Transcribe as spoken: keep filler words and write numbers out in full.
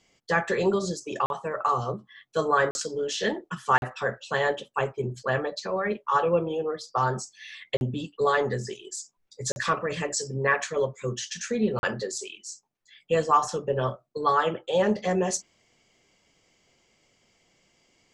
Doctor Ingalls is the author of The Lyme Solution, a five-part plan to fight the inflammatory autoimmune response and beat Lyme disease. It's a comprehensive and natural approach to treating Lyme disease. He has also been a Lyme and M S